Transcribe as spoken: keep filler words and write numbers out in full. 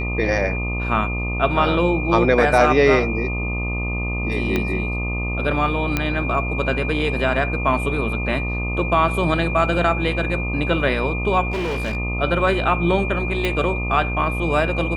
पे है। हाँ, अब मान लो हाँ वो हमने बता पैसा दिया आपका। ये इंजि जी जी जी जी। जी। अगर मान लो उन्होंने आपको बता दिया भाई एक हजार है, आपके पाँच सौ भी हो सकते हैं, तो पाँच सौ होने के बाद अगर आप लेकर के निकल रहे हो तो आपको लॉस है। अदरवाइज आप लॉन्ग टर्म के लिए करो, आज पाँच सौ हुआ है तो कल को